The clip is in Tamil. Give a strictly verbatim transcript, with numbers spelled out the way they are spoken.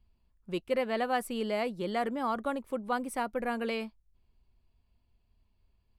விக்கிற விலைவாசியில எல்லாருமே ஆர்கானிக் ஃபுட் வாங்கி சாப்பிடுறாங்களே.